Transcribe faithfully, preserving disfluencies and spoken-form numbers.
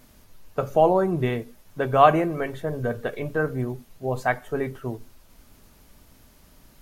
The following day, The Guardian mentioned that the interview was actually true.